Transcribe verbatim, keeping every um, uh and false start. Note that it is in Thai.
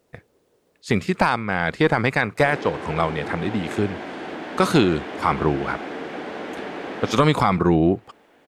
สิ่งที่ตามมาที่จะทำให้การแก้โจทย์ของเราเนี่ยทำได้ดีขึ้นก็คือความรู้ครับเราจะต้องมีความรู้